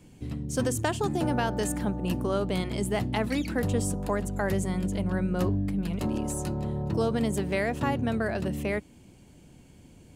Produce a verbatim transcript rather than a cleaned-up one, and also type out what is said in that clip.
So the special thing about this company, Globin, is that every purchase supports artisans in remote communities. Globin is a verified member of the Fair